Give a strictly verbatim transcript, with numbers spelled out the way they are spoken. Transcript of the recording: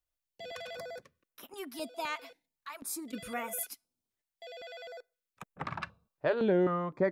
Can you get that? I'm too depressed. Hello, can